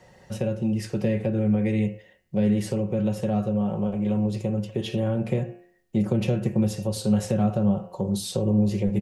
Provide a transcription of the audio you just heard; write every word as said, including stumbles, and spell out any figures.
serata in discoteca dove magari vai lì solo per la serata, ma magari la musica non ti piace neanche. Il concerto è come se fosse una serata, ma con solo musica che